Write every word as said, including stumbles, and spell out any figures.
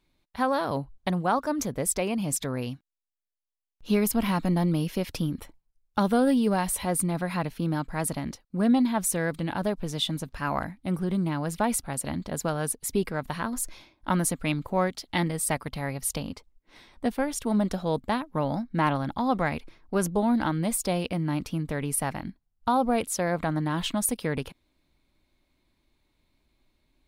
Hello, and welcome to This Day in History. Here's what happened on May fifteenth. Although the U S has never had a female president, women have served in other positions of power, including now as vice president, as well as Speaker of the House, on the Supreme Court, and as Secretary of State. The first woman to hold that role, Madeleine Albright, was born on this day in nineteen thirty-seven. Albright served on the National Security Council.